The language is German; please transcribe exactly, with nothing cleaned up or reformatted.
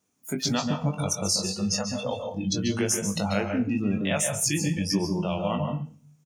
wirklich nach dem Podcast passiert. Und ich habe mich auch mit Interviewgästen unterhalten, die so in den ersten zehn Episoden da waren.